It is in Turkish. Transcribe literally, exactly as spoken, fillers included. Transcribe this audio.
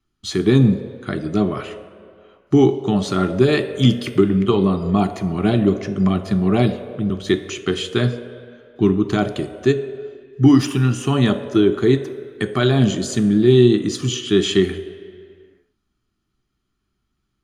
Konserin kaydı da var. Bu konserde ilk bölümde olan Marty Morell yok, çünkü Marty Morell bin dokuz yüz yetmiş beşte grubu terk etti. Bu üçlünün son yaptığı kayıt Epalinge isimli İsviçre şehri